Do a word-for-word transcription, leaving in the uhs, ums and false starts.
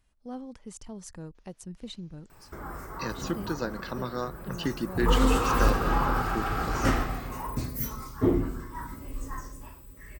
leveled his telescope at some fishing boats. Er zückte seine Kamera und hielt die Bildschirmausgabe am Fotopass.